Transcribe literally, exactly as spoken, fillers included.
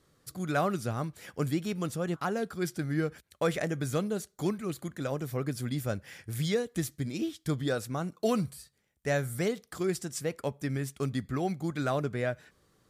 gute Laune zu haben und wir geben uns heute allergrößte Mühe, euch eine besonders grundlos gut gelaunte Folge zu liefern. Wir, das bin ich, Tobias Mann und der weltgrößte Zweckoptimist und Diplom-Gute-Laune-Bär,